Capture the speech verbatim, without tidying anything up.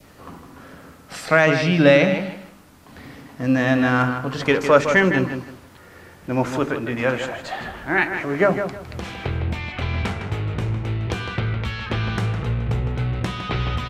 Fragile. And then uh, we'll just get it flush trimmed and then we'll flip it and do the other side. All right, here we go.